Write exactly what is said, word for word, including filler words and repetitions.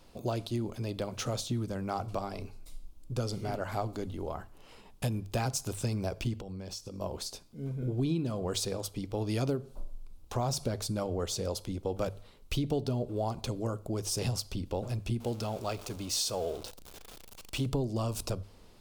like you and they don't trust you, they're not buying. Doesn't matter how good you are. And that's the thing that people miss the most. Mm-hmm. We know we're salespeople. The other prospects know we're salespeople, but people don't want to work with salespeople, and people don't like to be sold. People love to